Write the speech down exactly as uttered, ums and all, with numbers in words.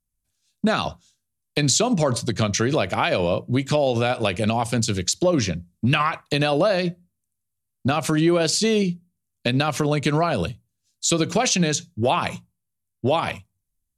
Now, in some parts of the country, like Iowa, we call that like an offensive explosion. Not in L A, not for U S C, and not for Lincoln Riley. So the question is, why? Why?